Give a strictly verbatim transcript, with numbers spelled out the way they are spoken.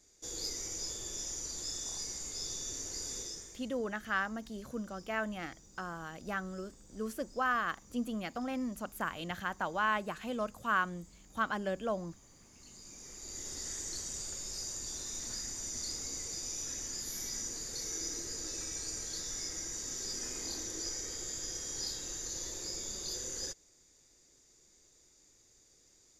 ที่ดูนะคะเมื่อกี้คุณกอแก้วเนี่ยยังรู้รู้สึกว่าจริงๆเนี่ยต้องเล่นสดใสนะคะแต่ว่าอยากให้ลดความความ alert ลง